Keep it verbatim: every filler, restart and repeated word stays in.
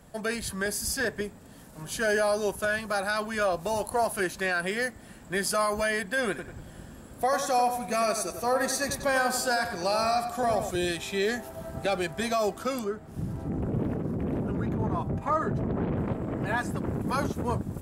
Long Beach, Mississippi. I'm going to show y'all a little thing about how we uh, boil crawfish down here, and this is our way of doing it. First off, we got us a thirty-six pound sack of live crawfish here. Got me a big old cooler, and we're going to purge them. And that's the most